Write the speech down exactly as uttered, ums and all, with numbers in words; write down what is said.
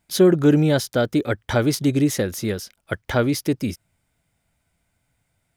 चड गरमी आसता ती अठ्ठावीस डिग्री सॅल्सियस, अठ्ठावीस ते तीस